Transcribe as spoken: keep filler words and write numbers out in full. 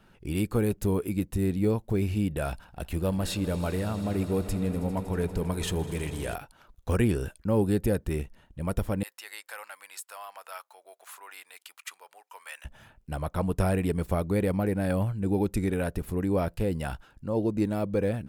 iria ikoretwo igĩtĩrio kwa ihinda, akiuga macira marĩa marĩ igoti-inĩ nĩmo makoretwo magĩcũngĩrĩria. Korir no ugĩte atĩ nĩ matabanĩtie gĩikaro na minista wa mathako gũkũ bũrũri-inĩ Kipchumba Murkomen na makamũtarĩria mĩbango ĩrĩa marĩ nayo nĩguo gũtigĩrĩra atĩ bũrũri wa Kenya no gũthiĩ na mbere